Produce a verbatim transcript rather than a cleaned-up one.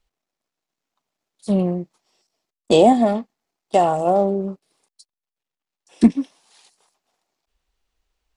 Ừm, vậy á hả? Trời ơi!